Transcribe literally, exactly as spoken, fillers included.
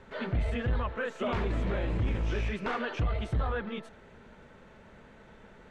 Nikdy si nemá predstav, my sme nič. Veci známe články stavebníc.